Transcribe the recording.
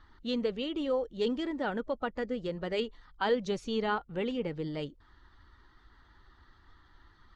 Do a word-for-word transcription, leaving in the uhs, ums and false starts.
இந்த வீடியோ எங்கிருந்து அனுப்பப்பட்டது என்பதை அல் ஜஸீரா வெளியிடவில்லை.